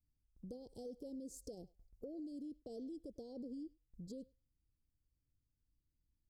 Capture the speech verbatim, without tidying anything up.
the alchemist है, वो मेरी पहली किताब ही जे